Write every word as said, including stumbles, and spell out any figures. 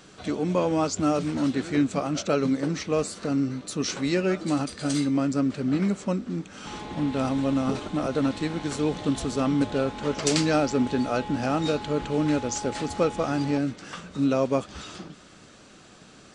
Die Umbaumaßnahmen und die vielen Veranstaltungen im Schloss dann zu schwierig. Man hat keinen gemeinsamen Termin gefunden und da haben wir nach einer Alternative gesucht und zusammen mit der Teutonia, also mit den alten Herren der Teutonia, das ist der Fußballverein hier in Laubach,